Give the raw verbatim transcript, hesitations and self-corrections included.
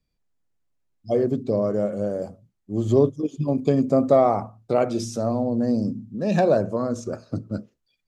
Aí é Vitória. É. Os outros não têm tanta tradição nem, nem relevância.